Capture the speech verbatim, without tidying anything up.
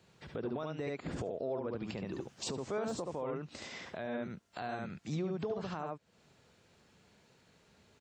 but one deck for all what we can do. So first of all, um, um, you don't have